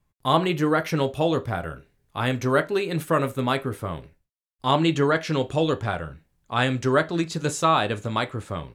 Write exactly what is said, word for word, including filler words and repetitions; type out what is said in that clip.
Omnidirectional polar pattern. I am directly in front of the microphone. Omnidirectional polar pattern. I am directly to the side of the microphone.